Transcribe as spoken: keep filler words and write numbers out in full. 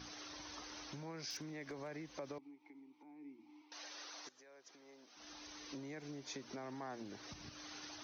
Можешь мне говорить подобные комментарии, сделать мне нервничать нормально.